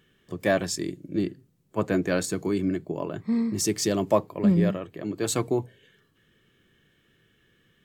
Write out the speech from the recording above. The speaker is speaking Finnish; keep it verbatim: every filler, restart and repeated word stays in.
kärsii, niin potentiaalisesti joku ihminen kuolee. Mm. Niin siksi siellä on pakko olla mm. hierarkia. Mutta jos joku